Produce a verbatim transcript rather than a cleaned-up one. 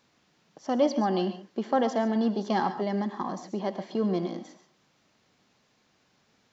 So this morning, before the ceremony began at Parliament House, we had a few minutes.